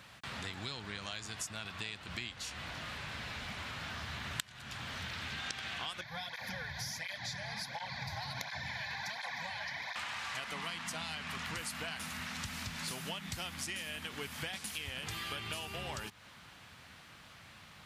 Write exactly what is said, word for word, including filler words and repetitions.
they will realize it's not a day at the beach. On the ground at third, Sanchez, Moncada, and a double play. At the right time for Chris Beck. So one comes in with Beck in, but no more.